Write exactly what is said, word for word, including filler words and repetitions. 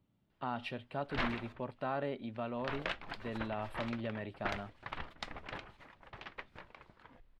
Ha cercato di riportare i valori della famiglia americana.